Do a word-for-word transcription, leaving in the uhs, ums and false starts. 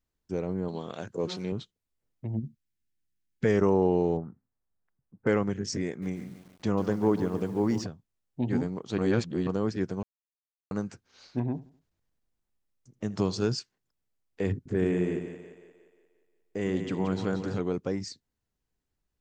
llevar a mi mamá a Estados Unidos, Ujú. pero, pero mi, reside- mi, yo no tengo, yo no tengo visa. Yo Ujú. tengo, o sea, yo, ya- yo, yo no tengo visa, yo tengo permanente. Ujú. Entonces, este, eh, yo con eso entro y salgo del país.